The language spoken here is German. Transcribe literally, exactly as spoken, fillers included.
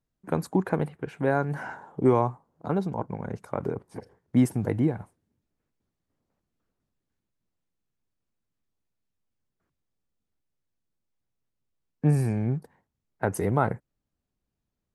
Ganz gut, kann mich nicht beschweren. Ja, alles in Ordnung eigentlich gerade. Wie ist denn bei dir? Mhm. Erzähl mal.